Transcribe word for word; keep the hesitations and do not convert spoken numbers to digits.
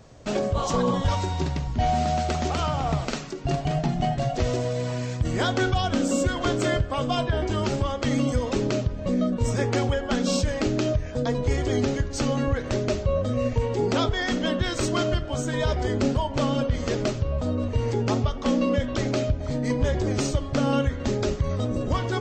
Everybody see what it Papa do for me, yo. Take away my shame and give me victory. Now maybe this when people say I've been nobody. I'm back on making, it make me somebody.